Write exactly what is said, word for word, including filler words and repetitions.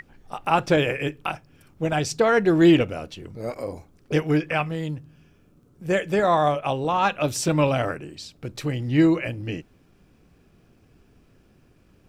I'll tell you, it, I, when I started to read about you, uh-oh, it was, I mean, there there are a lot of similarities between you and me.